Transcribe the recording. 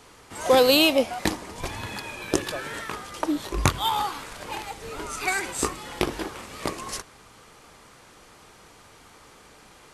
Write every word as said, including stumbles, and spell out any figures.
We're leaving. Oh, it hurts.